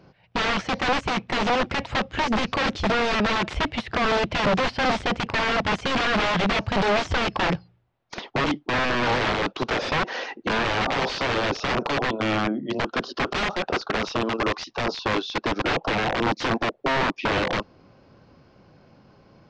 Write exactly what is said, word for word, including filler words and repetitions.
Et alors cette année, c'est quasiment quatre fois plus d'écoles qui vont y avoir accès, puisqu'on était à deux cent dix-sept écoles l'an passé, là on va arriver à près de huit cents écoles. Oui, euh, tout à fait. Et alors c'est encore une, une petite part, hein, parce que l'enseignement de l'occitan se, se développe, on, on y tient beaucoup, et puis on,